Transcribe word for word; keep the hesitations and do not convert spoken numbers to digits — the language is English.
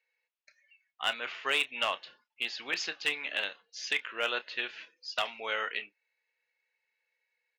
I'm afraid not. He's visiting a sick relative somewhere in